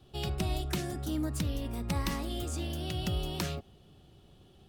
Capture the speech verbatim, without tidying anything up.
気持ちが大事